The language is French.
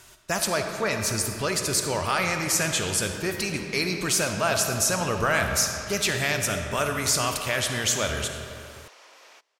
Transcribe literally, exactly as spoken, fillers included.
That's why Quince is the place to score high-end essentials at fifty to eighty percent less than similar brands. Get your hands on buttery soft cashmere sweaters,